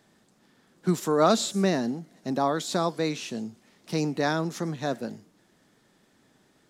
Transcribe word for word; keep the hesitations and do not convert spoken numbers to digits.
who for us men and our salvation came down from heaven,